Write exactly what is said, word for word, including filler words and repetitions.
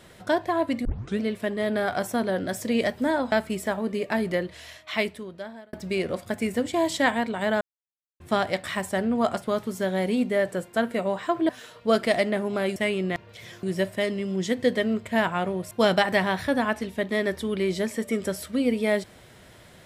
قاطع فيديو للفنانة أصالة النصري أثناء في سعودي آيدل، حيث ظهرت برفقة زوجها الشاعر العراقي فائق حسن، وأصوات الزغاريد تسترفع حوله وكأنهما يزفان مجددا كعروس. وبعدها خضعت الفنانة لجلسة تصويرية